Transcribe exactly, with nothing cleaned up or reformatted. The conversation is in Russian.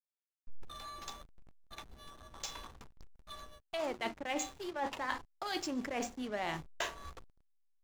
Это красиво-то очень красивая.